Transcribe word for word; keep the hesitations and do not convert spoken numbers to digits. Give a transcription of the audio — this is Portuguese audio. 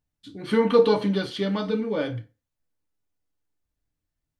Um filme que eu tô a fim de assistir é Madame Web.